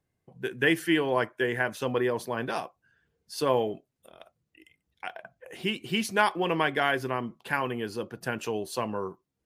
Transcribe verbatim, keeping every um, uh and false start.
they feel like they have somebody else lined up. So uh, I, he he's not one of my guys that I'm counting as a potential summer